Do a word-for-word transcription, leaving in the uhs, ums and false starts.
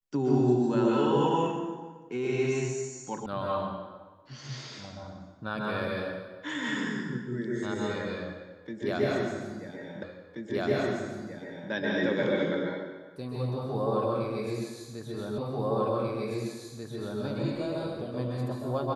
¿Tu jugador es No, portero? no, nada que ver, No puede nada que ser. ver. Pensé que Ya, sí, ya. Pensé que ya. sí, ya. Dale, te toca, te toca. Tengo un jugador que es de Sudamérica y actualmente está jugando